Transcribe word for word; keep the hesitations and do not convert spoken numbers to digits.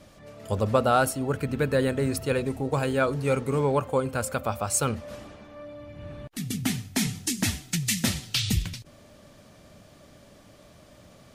qodobadaas iyo warka dibadda ayaan dhageystayaal idinku ugu hayaa u diyaar garooba warka oo intaas ka faahfaahsan